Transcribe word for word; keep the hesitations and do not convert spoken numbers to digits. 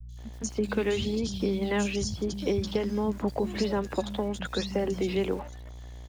psychologique et énergétique est également beaucoup plus importante que celle des vélos.